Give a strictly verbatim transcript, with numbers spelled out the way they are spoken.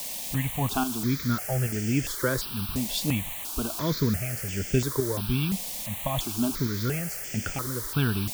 three to four times a week not only relieves stress and improves sleep, but it also enhances your physical well-being and fosters mental resilience and cognitive clarity